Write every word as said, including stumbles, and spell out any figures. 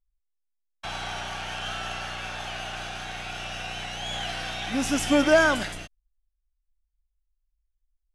This is for them.